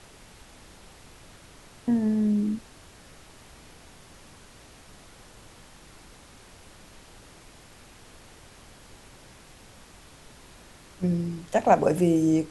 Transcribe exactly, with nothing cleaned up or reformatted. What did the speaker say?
Ừm. Ừm, chắc là bởi vì